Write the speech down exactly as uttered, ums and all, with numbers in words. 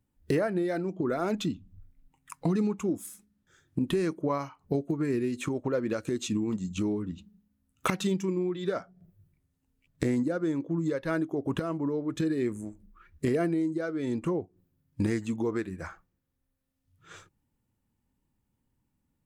Era neeyanukula nti oli mutuufu, nteekwa okubeera ekyokulabirako ekirungi gy'oli. Kati ntunuulira. Enjaba enkulu yatandika okutambula obutereevu era n'enjaba ento n'egigoberera.